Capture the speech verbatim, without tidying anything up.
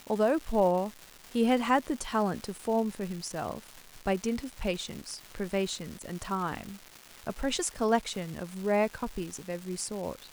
Although poor, he had had the talent to form for himself, by dint of patience, privations, and time, a precious collection of rare copies of every sort,